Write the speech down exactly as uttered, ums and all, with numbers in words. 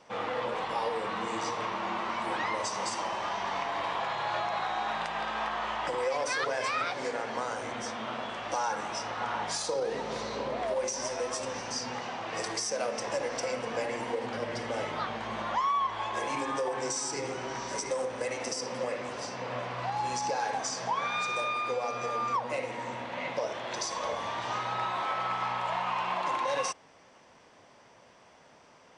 By the power of music, you have blessed us all. And we also ask you to be in our minds, bodies, souls, voices, and instruments as we set out to entertain the many who have come tonight. And even though this city has known many disappointments, please guide us so that we go out there and do anything but disappoint. And let us